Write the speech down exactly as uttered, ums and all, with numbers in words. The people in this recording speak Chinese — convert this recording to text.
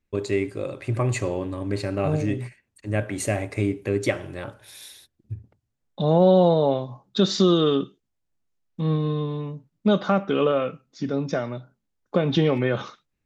过这个乒乓球，然后没想到他去哦参加比赛还可以得奖这样。哦，就是嗯，那他得了几等奖呢？冠军有没有？